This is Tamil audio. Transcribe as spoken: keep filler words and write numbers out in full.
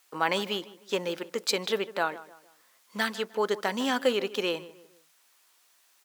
மனைவி என்னை விட்டு சென்று விட்டாள். நான் இப்போது தனியாக இருக்கிறேன்.